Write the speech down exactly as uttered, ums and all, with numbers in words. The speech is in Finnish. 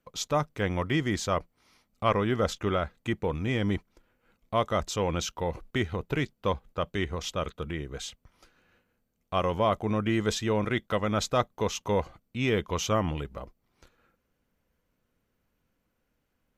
Stakkengo divisa, Aro Jyväskylä, Kipon niemi, Akatsonesko, Piho tritto ta Piho starto dives. Aro vaakuno dives joon rikkavena stakkosko, Ieko samliba.